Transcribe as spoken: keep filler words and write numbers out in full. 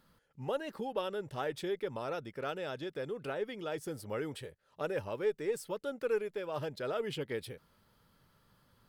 મને ખૂબ આનંદ થાય છે કે મારા દીકરાને આજે તેનું ડ્રાઇવિંગ લાયસન્સ મળ્યું છે અને હવે તે સ્વતંત્ર રીતે વાહન ચલાવી શકે છે.